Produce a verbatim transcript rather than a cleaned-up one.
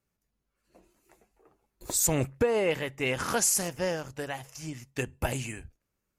Son père était receveur de la ville de Bayeux.